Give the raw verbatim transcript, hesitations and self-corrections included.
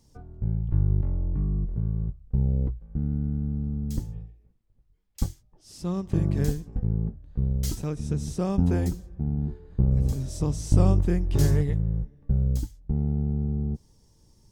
Something came. I tell you, said something. I saw something came.